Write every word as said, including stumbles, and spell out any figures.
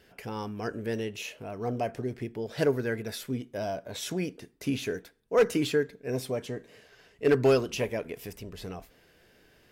com, Martin Vintage, uh, run by Purdue people. Head over there, get a sweet uh, a sweet t-shirt or a t-shirt and a sweatshirt. Enter Boiled at checkout, get fifteen percent off.